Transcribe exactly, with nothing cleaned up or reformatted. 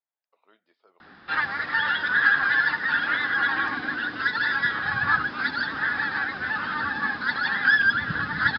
Rue des Fabriques.